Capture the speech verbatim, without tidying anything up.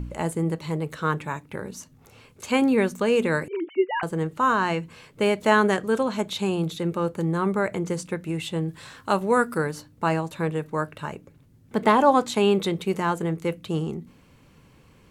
as independent contractors. Ten years later, in two thousand five, they had found that little had changed in both the number and distribution of workers by alternative work type. But that all changed in two thousand fifteen.